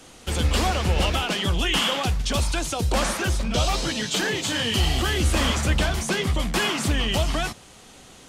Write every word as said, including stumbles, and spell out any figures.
It's incredible. I'm out of your league. You want justice? I'll bust this nut up in your G G. Crazy, sick M C from D C. One breath.